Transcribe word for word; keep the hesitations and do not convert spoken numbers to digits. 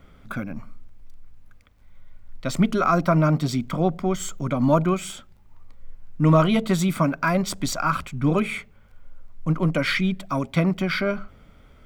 können. Das Mittelalter nannte sie Tropus oder Modus, nummerierte sie von eins bis acht durch und unterschied authentische